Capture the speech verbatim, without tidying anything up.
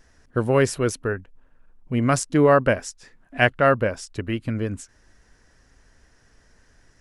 Her voice whispered, "We must do our best, act our best to be convincing."